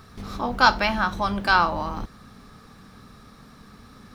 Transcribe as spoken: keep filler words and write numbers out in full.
เขากลับไปหาคนเก่าอ่ะ